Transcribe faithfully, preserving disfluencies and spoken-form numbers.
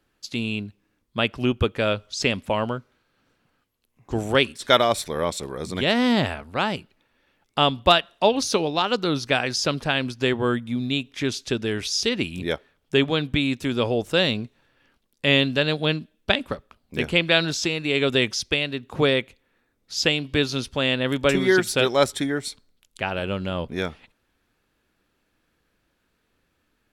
Steen, Mike Lupica, Sam Farmer. Great. Scott Ostler also, wasn't he? Yeah, right. Um, but also a lot of those guys, sometimes they were unique just to their city. Yeah. They wouldn't be through the whole thing. And then it went bankrupt. They yeah. came down to San Diego. They expanded quick. Same business plan. Everybody two was years? Excited. Did it last two years? God, I don't know. Yeah.